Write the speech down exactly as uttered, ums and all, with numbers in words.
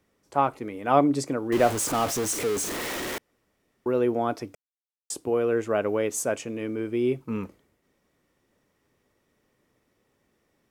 talk to me. And I'm just going to read out the synopsis because I really want to get spoilers right away. It's such a new movie. Mm.